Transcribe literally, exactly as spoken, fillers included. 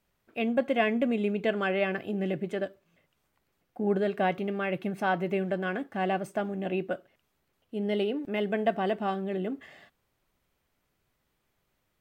എൺപത്തിരണ്ട് മില്ലിമീറ്റർ മഴയാണ് ഇന്ന് ലഭിച്ചത്. കൂടുതൽ കാറ്റിനും മഴയ്ക്കും സാധ്യതയുണ്ടെന്നാണ് കാലാവസ്ഥാ മുന്നറിയിപ്പ്. ഇന്നലെയും മെൽബണിന്റെ പല ഭാഗങ്ങളിലും